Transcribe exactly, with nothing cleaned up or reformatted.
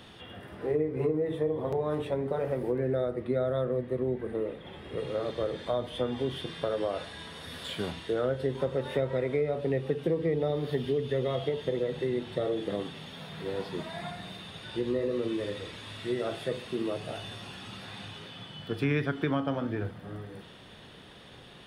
ये भीमेश्वर भगवान शंकर है, भोलेनाथ, ग्यारह रुद्र रूप है यहाँ पर। आप शंभु परिवार यहाँ से तपस्या करके अपने पितरों के नाम से जोत जगा के फिर गए थे एक चारों धाम यहाँ से। जिन्नैन मंदिर है, ये शक्ति माता है। तो ये शक्ति माता मंदिर है।